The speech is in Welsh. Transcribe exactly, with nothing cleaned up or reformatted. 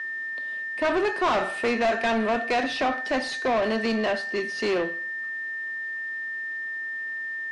Cafodd y corff ei ddarganfod ger siop Tesco yn y ddinas dydd Sul.